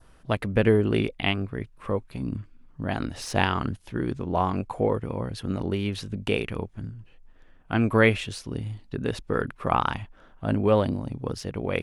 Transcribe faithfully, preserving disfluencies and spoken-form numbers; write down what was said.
Like a bitterly angry croaking ran the sound through the long corridors when the leaves of the gate opened. Ungraciously did this bird cry, unwillingly was it awakened.